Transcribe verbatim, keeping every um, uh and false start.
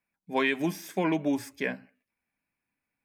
Województwo lubuskie.